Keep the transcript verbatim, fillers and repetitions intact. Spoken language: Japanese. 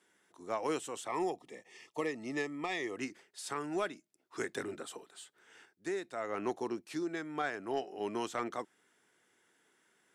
がおよそさんおくで、これにねんまえよりさんわり増えてるんだそうです。データが残るきゅうねんまえの農産価格